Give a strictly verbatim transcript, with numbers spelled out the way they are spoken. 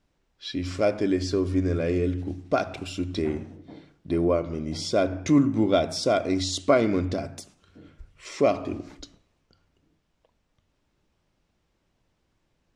Și fratele său vine la el cu patru sute de oameni. S-a tulburat, s-a înspăimântat foarte mult.